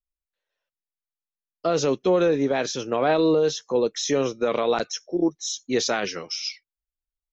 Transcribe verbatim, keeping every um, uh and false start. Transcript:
És autora de diverses novel·les, col·leccions de relats curts i assajos.